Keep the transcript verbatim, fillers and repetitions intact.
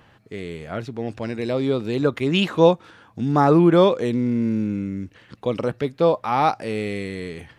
Eh, a ver si podemos poner el audio de lo que dijo Maduro en, con respecto a... Eh,